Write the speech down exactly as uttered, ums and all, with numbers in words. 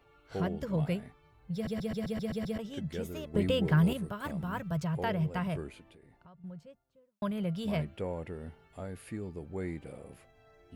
हद हो गई, यही घिसे पिटे गाने बार बार बजाता रहता है। अब मुझे चिढ़ होने लगी है।